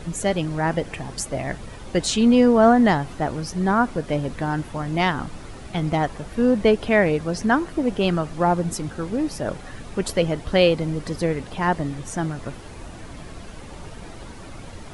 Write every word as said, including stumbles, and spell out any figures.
and setting rabbit traps there, but she knew well enough that was not what they had gone for now, and that the food they carried was not for the game of Robinson Crusoe, which they had played in the deserted cabin the summer before.